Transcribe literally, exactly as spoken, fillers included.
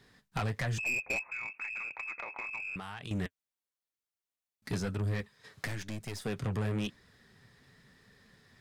ale každý má iné. Za druhé, každý tie svoje problémy